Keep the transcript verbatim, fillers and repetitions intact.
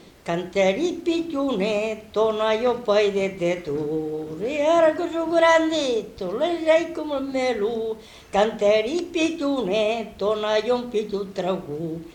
Canteri picciunetto, no io poi di te tu, era così grandetto, lei sei come me lui, canteri picciunetto, no io un picciu tragu.